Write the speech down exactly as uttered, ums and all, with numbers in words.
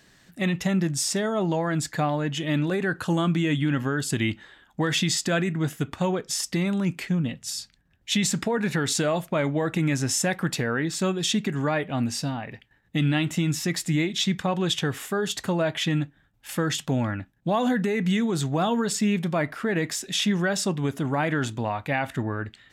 and attended Sarah Lawrence College and later Columbia University, where she studied with the poet Stanley Kunitz. She supported herself by working as a secretary so that she could write on the side. In nineteen sixty-eight, she published her first collection, Firstborn. While her debut was well received by critics, she wrestled with the writer's block afterward,